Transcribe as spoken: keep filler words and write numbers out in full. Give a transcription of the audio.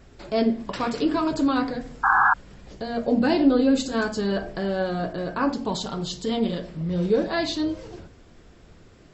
en aparte ingangen te maken. Uh, om beide milieustraten uh, uh, aan te passen aan de strengere milieueisen.